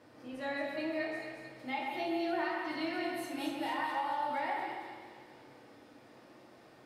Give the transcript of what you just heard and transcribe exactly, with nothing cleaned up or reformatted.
These are your fingers. Next thing you have to do is make that all red.